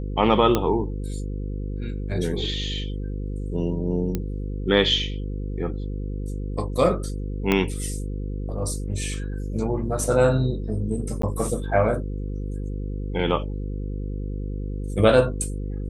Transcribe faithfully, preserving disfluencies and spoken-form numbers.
انا بقى اللي هقول. مم، ماشي قول. ماشي. مم، ماشي. يلا. فكرت. مم. خلاص مش نقول مثلا ان انت فكرت في حيوان. إيه لا. في بلد.